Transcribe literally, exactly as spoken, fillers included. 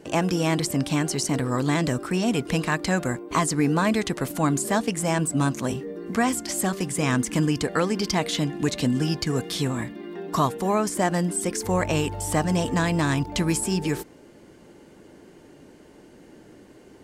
M D Anderson Cancer Center Orlando created Pink October as a reminder to perform self-exams monthly. Breast self-exams can lead to early detection, which can lead to a cure. Call four oh seven, six four eight, seven eight nine nine to receive your